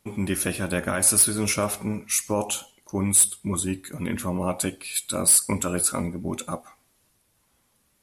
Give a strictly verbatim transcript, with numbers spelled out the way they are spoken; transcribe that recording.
Die Fächer der Geisteswissenschaften, Sport, Kunst, Musik und Informatik das Unterrichtsangebot ab.